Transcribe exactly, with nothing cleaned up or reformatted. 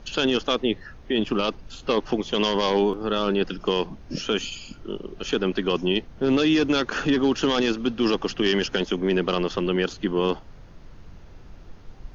W przestrzeni ostatnich pięciu lat stok funkcjonował realnie tylko sześć siedem tygodni. No i jednak jego utrzymanie zbyt dużo kosztuje mieszkańców gminy Baranów Sandomierski, bo